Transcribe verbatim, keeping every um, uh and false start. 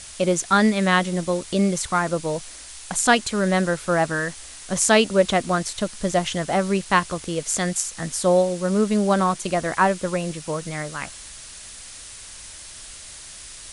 It is unimaginable, indescribable, a sight to remember forever, a sight which at once took possession of every faculty of sense and soul, removing one altogether out of the range of ordinary life.